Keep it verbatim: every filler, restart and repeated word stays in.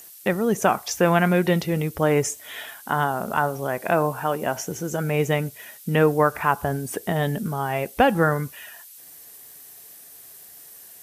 it really sucked. So when I moved into a new place, uh, I was like, oh, hell yes, this is amazing. No work happens in my bedroom.